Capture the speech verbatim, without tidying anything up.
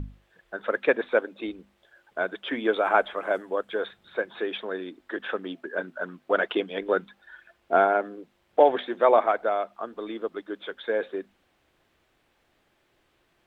And for a kid of seventeen, uh, the two years I had for him were just sensationally good for me. And, and when I came to England, um, obviously Villa had uh, unbelievably good success. They'd